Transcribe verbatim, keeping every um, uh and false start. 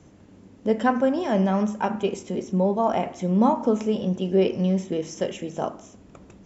the company announced updates to its mobile app to more closely integrate news with search results